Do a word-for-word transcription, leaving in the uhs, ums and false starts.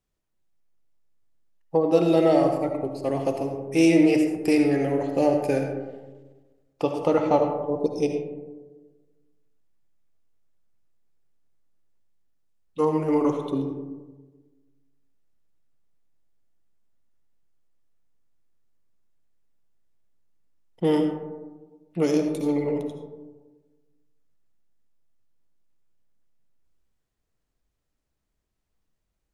هو ده اللي انا فاكره بصراحة. طب ايه ميزة تاني يعني لو رحتها ت- تقترح اروح مناطق ايه؟ عمري ما رحت. مم. لقيت تاني.